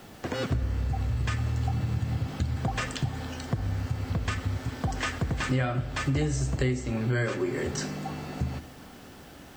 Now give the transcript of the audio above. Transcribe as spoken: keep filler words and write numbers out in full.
Yeah, this is tasting very weird.